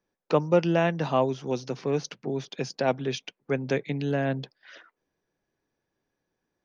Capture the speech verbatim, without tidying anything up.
Cumberland House was the first post established when the Inland